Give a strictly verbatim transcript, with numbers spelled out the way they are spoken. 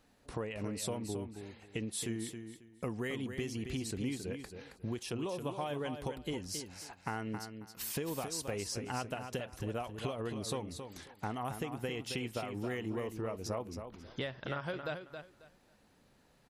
Incorporate an ensemble into a really busy piece of music, which a lot of the higher end pop is, and fill that space and add that depth without cluttering the song. And I think they achieved that really well throughout this album. Yeah, and I hope that